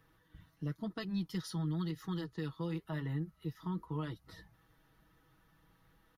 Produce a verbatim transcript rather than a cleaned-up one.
La compagnie tire son nom des fondateurs Roy Allen et Frank Wright.